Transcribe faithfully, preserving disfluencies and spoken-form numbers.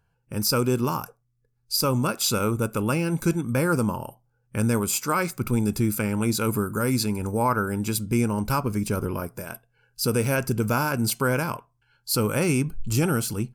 and so did Lot, so much so that the land couldn't bear them all, and there was strife between the two families over grazing and water and just being on top of each other like that, so they had to divide and spread out. So Abe, generously,